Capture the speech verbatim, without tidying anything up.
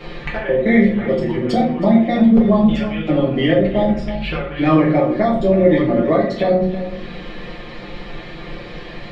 Okay, got to give tap my hand with one and on the other hand. Now I have half dollar in my right hand.